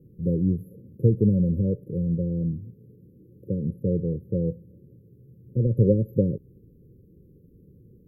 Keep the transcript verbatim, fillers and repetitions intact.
that you've taken on and helped and um, gotten sober. So I got to watch that